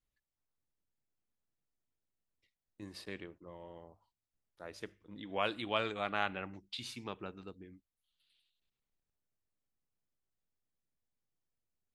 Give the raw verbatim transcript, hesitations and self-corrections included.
En serio, no. Ahí se- igual, igual van a ganar muchísima plata también.